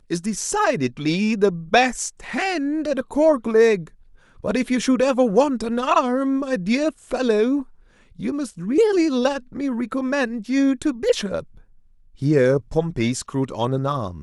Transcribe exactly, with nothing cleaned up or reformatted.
is decidedly the best hand at a cork leg. But if you should ever want an arm, my dear fellow, you must really let me recommend you to Bishop." Here Pompey screwed on an arm.